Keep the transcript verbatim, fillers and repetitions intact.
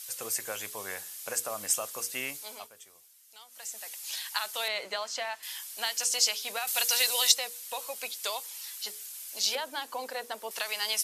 z ktorého si každý povie, prestávame sladkosti mm-hmm. a pečivo. No, presne tak. A to je ďalšia najčastejšia chyba, pretože je dôležité pochopiť to, že žiadna konkrétna potravina